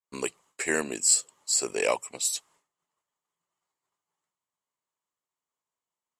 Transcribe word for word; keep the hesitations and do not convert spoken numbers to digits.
"Like pyramids," said the alchemist.